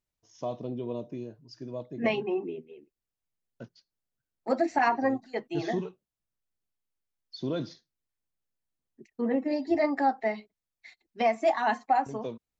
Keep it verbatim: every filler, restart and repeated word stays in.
सात रंग जो बनाती है उसकी तो बात नहीं नहीं नहीं नहीं नहीं अच्छा, वो तो सात रंग की होती है ना। सूर, सूरज सूरज तो एक ही रंग का होता है। वैसे आसपास हो,